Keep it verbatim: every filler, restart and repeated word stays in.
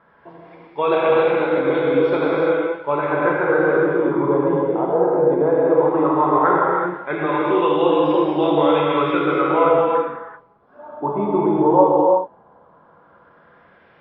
قال حدثنا حماد بن سلمة قال حدثنا سعيد الهلالي عن انس بن مالك رضي الله عنه ان رسول الله صلى الله عليه وسلم قال: اتيت بالغراب